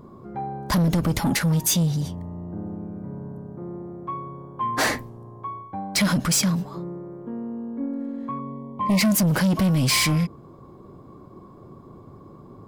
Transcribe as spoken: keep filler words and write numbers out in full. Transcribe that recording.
它们都被统称为记忆。这很不像我。人生怎么可以被美食